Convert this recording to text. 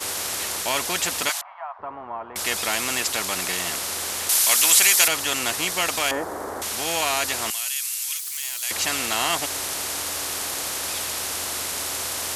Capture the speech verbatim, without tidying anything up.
और कुछ तरक्की याफ्ता ममालिक के प्राइम मिनिस्टर बन गए हैं, और दूसरी तरफ जो नहीं पढ़ पाए वो आज हमारे मुल्क में इलेक्शन ना हो